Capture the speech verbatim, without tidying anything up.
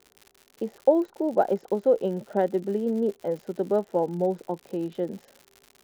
It's old school but it's also incredibly neat and suitable for most occasions